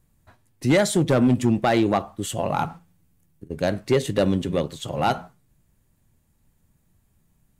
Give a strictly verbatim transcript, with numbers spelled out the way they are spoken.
dia sudah menjumpai waktu sholat, gitu kan? Dia sudah menjumpai waktu sholat,